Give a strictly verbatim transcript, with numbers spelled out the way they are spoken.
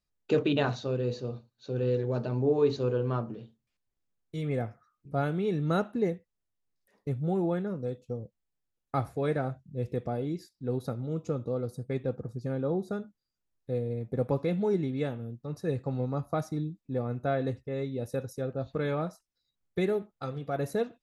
¿Qué opinás sobre eso? Sobre el Guatambú y sobre el Maple. Y mira, para mí el maple es muy bueno, de hecho, afuera de este país lo usan mucho, todos los skaters profesionales lo usan, eh, pero porque es muy liviano, entonces es como más fácil levantar el skate y hacer ciertas pruebas, pero a mi parecer